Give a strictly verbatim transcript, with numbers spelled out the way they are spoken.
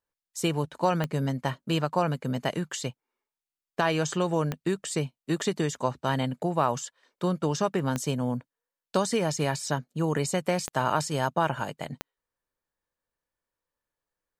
sivut kolmekymmentä kolmekymmentäyksi, tai jos luvun yksi yksityiskohtainen kuvaus tuntuu sopivan sinuun, tosiasiassa juuri se testaa asiaa parhaiten.